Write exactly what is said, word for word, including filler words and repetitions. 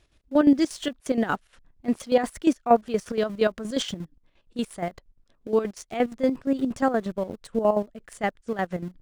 One district's enough, and Sviazhsky's obviously of the opposition," he said, words evidently intelligible to all except Levin.